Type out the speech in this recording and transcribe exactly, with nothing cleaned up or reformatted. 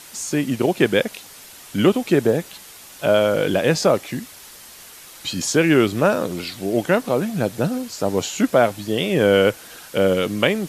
c'est Hydro-Québec, l'Auto-Québec, euh, la S A Q. Puis sérieusement, je vois aucun problème là-dedans. Ça va super bien. Euh, euh, même